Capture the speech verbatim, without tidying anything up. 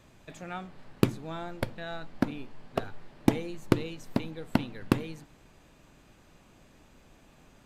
Metronome is one, da, di, da. Bass, bass, finger, finger, bass.